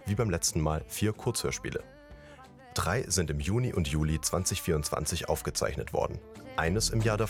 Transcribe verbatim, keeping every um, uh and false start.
wie beim letzten Mal vier Kurzhörspiele. Drei sind im Juni und Juli zwanzig vierundzwanzig aufgezeichnet worden. Eines im Jahr davor